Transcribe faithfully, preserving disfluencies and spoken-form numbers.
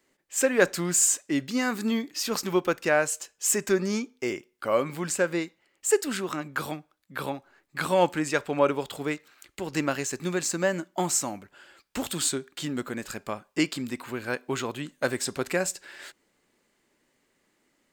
Salut à tous et bienvenue sur ce nouveau podcast, c'est Tony et comme vous le savez, c'est toujours un grand, grand, grand plaisir pour moi de vous retrouver pour démarrer cette nouvelle semaine ensemble. Pour tous ceux qui ne me connaîtraient pas et qui me découvriraient aujourd'hui avec ce podcast,